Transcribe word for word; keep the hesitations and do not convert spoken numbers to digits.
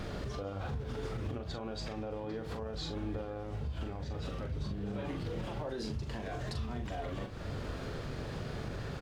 it's, uh, you know, Tone has done that all year for us, and uh, you know, it's not surprising. How hard is it to kind of time that?